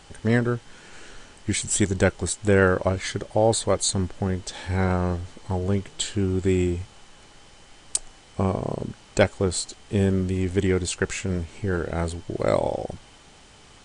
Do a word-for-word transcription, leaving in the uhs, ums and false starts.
Commander. You should see the deck list there. I should also at some point have a link to the uh, deck list in the video description here as well.